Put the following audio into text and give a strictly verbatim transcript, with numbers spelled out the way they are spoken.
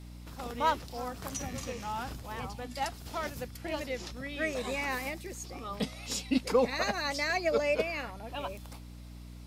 coded Mom. or sometimes they're not. Wow. But that's part of the primitive breed. breed. Yeah, interesting. Well, ah, now you lay down. Okay.